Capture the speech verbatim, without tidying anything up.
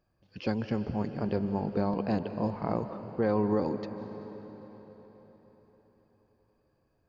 A junction point on the Mobile and Ohio Railroad.